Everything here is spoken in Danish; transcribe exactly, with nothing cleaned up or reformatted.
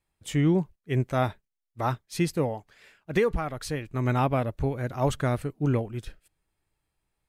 tyve, end der var sidste år. Og det er jo paradoksalt, når man arbejder på at afskaffe ulovligt